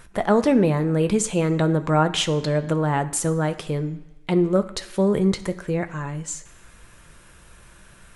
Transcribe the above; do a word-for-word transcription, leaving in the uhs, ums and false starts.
The elder man laid his hand on the broad shoulder of the lad so like him, and looked full into the clear eyes.